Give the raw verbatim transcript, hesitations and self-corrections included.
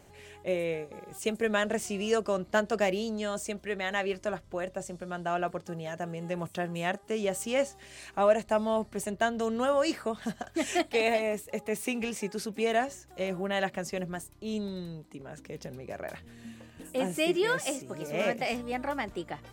Eh, siempre me han recibido con tanto cariño, siempre me han abierto las puertas, siempre me han dado la oportunidad también de mostrar mi arte, y así es. Ahora estamos presentando un nuevo hijo, que es este single, Si Tú Supieras. Es una de las canciones más íntimas que he hecho en mi carrera. ¿En Así serio? Es porque es. es bien romántica.